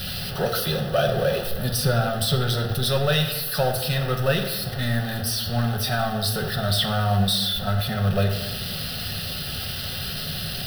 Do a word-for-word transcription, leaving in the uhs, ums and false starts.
Brookfield, by the way? It's um, so there's a there's a lake called Candlewood Lake, and it's one of the towns that kind of surrounds uh, Candlewood Lake.